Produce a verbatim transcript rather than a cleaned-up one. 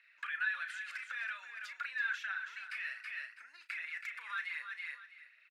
Pre najlepších tipérov ti prináša Nike. Nike je tipovanie.